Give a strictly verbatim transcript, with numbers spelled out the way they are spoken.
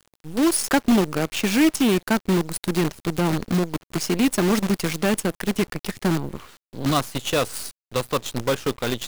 вуз, как много общежитий, как много студентов туда могут поселиться, может быть, ожидается открытие каких-то новых? У нас сейчас достаточно большое количество